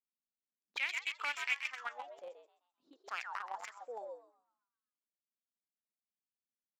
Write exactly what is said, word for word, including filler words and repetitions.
Just because I tolerated it, he thought I was a fool.